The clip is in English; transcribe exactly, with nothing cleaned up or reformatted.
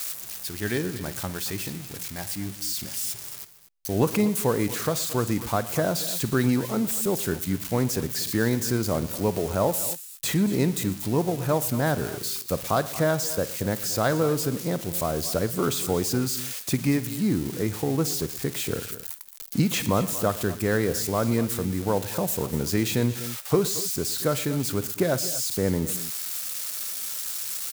So here it is, my conversation with Matthew Smith. Looking for a trustworthy podcast to bring you unfiltered viewpoints and experiences on global health? Tune into Global Health Matters, the podcast that connects silos and amplifies diverse voices to give you a holistic picture. Each month, Doctor Gary Aslanyan from the World Health Organization hosts discussions with guests spanning